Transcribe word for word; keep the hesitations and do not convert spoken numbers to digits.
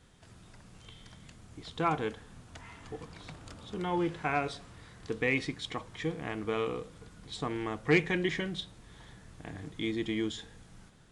we started false. So now it has the basic structure and well some uh, preconditions and easy to use